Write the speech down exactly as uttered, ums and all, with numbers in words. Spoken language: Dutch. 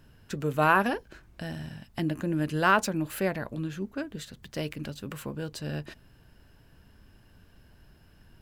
te bewaren. Uh, en dan kunnen we het later nog verder onderzoeken. Dus dat betekent dat we bijvoorbeeld... Uh,